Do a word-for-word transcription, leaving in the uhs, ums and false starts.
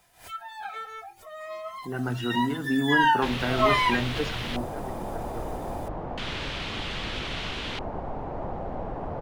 La majoria viuen prop d'aigües lentes amb molta temperatura.